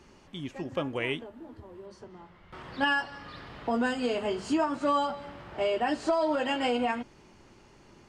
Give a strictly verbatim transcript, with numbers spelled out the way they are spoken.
艺术氛围。木头有什么？那我们也很希望说，诶，咱所有咱的乡。